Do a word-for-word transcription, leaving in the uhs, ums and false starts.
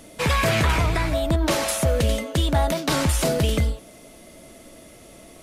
떨리는 목소리 이 맘엔 북소리